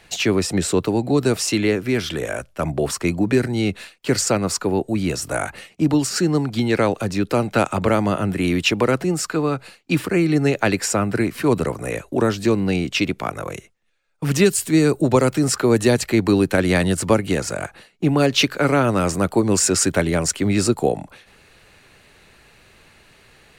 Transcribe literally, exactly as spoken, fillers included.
С тысяча восьмисотого года в селе Вежлия Тамбовской губернии Кирсановского уезда и был сыном генерал-адъютанта Абрама Андреевича Боротынского и фрейлины Александры Федоровны, урожденной Черепановой. В детстве у Боротынского дядькой был итальянец Боргеза, и мальчик рано ознакомился с итальянским языком.